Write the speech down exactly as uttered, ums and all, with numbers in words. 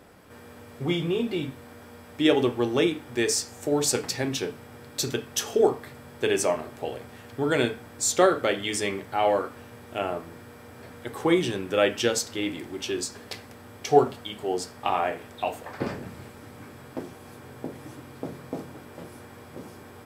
We need to be able to relate this force of tension to the torque that is on our pulley. We're going to start by using our um, equation that I just gave you, which is torque equals I alpha.